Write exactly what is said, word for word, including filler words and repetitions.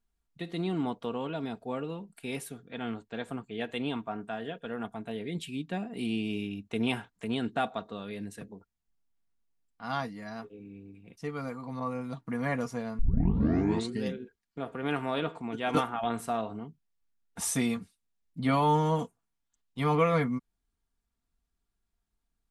Yo tenía un Motorola, me acuerdo, que esos eran los teléfonos que ya tenían pantalla, pero era una pantalla bien chiquita y tenía, tenían tapa todavía en esa época. Ah, ya. Eh, Sí, pero como de los primeros eran. sí, Sí. del- los primeros modelos como ya más avanzados, ¿no? Sí. Yo, yo me acuerdo que